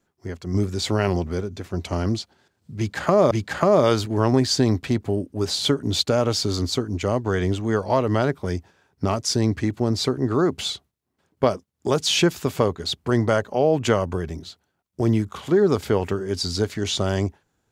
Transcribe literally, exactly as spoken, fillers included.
We have to move this around a little bit at different times because, because we're only seeing people with certain statuses and certain job ratings. We are automatically not seeing people in certain groups. But let's shift the focus, bring back all job ratings. When you clear the filter, it's as if you're saying,